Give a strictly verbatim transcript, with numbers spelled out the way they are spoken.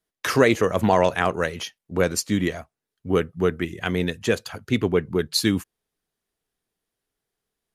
crater of moral outrage where the studio would would be. I mean, it just people would would sue.